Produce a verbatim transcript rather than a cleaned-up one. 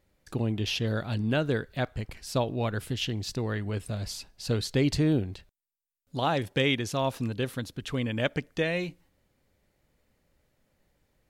going to share another epic saltwater fishing story with us, so stay tuned. Live bait is often the difference between an epic day